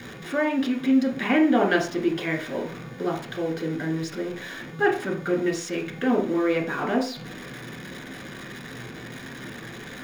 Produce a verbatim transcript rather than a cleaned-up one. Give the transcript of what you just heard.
"Frank, you can depend on us to be careful," Bluff told him earnestly. "But for goodness sake, don't worry about us."